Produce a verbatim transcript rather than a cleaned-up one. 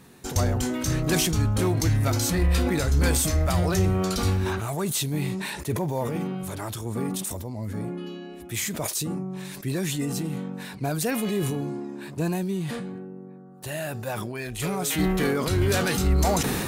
Là, je suis venu au bouleversé, puis là, je me suis parlé. Ah ouais, Timmy, t'es pas barré, va en trouver, tu te feras pas manger. Puis je suis parti, puis là, j'y ai dit, mademoiselle, voulez-vous d'un ami? Tabarouette, j'en suis heureux, elle m'a dit, mon